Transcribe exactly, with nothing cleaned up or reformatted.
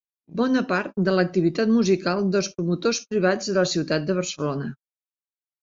Bona part de l'activitat musical dels promotors privats de la ciutat de Barcelona.